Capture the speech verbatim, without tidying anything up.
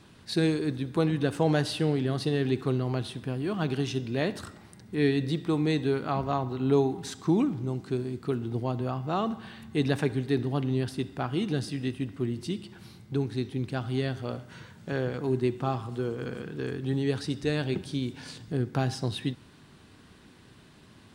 C'est, du point de vue de la formation, il est ancien élève de l'École normale supérieure, agrégé de lettres, et diplômé de Harvard Law School, donc euh, école de droit de Harvard, et de la faculté de droit de l'Université de Paris, de l'Institut d'études politiques. Donc c'est une carrière euh, euh, au départ de, de, d'universitaire et qui euh, passe ensuite